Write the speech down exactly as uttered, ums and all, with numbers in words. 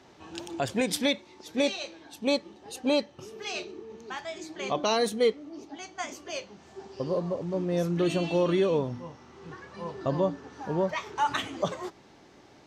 Ah, split, split, split, split, split. Split. Paano yung split? O, paano split? Split na, split. Aba, aba, aba, mayroon daw siyang koryo, oh. Aba, aba.